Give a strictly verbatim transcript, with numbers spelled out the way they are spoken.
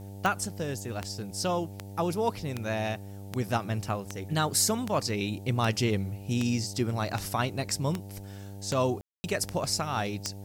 That's a Thursday lesson. So I was walking in there with that mentality. Now, somebody in my gym, he's doing like a fight next month. So he gets put aside